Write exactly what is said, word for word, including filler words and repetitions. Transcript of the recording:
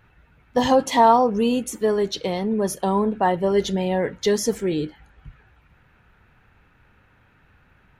The hotel, Reed's Village Inn, was owned by village mayor Joseph Reed.